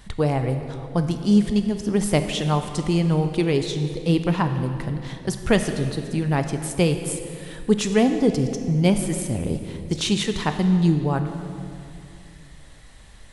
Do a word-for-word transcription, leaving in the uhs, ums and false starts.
Wherein, on the evening of the reception after the inauguration of Abraham Lincoln as President of the United States, which rendered it necessary that she should have a new one.